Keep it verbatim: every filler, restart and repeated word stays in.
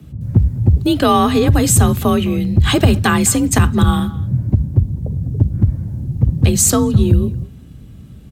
呢個係一位售貨員喺被大聲責罵、被騷擾、